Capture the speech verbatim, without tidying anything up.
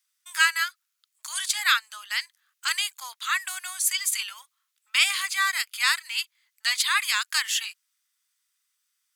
તેલંગાના ગુર્જર આંદોલન અને કૌભાંડોનો સિલસિલો બે હજાર અગિયારને દઝાડ્યા કરશે.